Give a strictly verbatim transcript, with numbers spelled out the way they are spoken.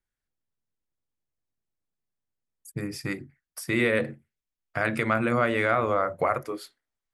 Sí, sí. Sí, es, es el que más lejos ha llegado a cuartos.